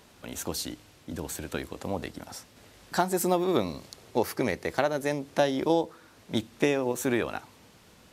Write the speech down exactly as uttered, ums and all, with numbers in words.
に少し移動するということもできます。関節の部分を含めて体全体を密閉をするような